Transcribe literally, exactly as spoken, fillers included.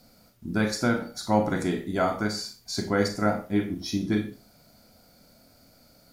Dexter scopre che Yates sequestra e uccide